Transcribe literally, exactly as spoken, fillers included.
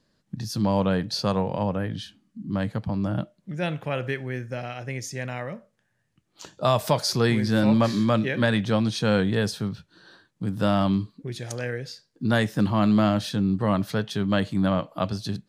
We did some old age, subtle old age makeup on that. We've done quite a bit with, uh, I think it's the N R L. Uh, Fox Leagues with and Fox. M- M- yep. Matty John the show, yes, with with um, which are hilarious. Nathan Hindmarsh and Brian Fletcher making them up, up as just